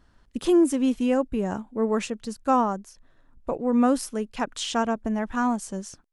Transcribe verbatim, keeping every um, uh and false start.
The kings of Ethiopia were worshipped as gods, but were mostly kept shut up in their palaces.